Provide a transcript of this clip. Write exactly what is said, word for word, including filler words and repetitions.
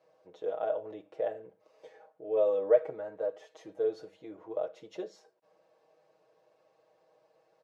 And uh, I only can well recommend that to those of you who are teachers.